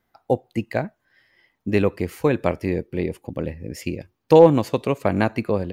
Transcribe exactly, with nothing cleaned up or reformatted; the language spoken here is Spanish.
óptica de lo que fue el partido de playoff, como les decía. Todos nosotros, fanáticos del